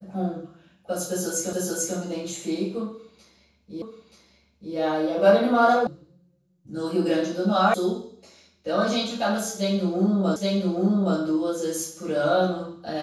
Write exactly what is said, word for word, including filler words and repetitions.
com, com as pessoas que, as pessoas que eu me identifico. E, e aí agora ele mora no Rio Grande do Norte, Sul. Então a gente acaba se vendo uma, se vendo uma, duas vezes por ano. É,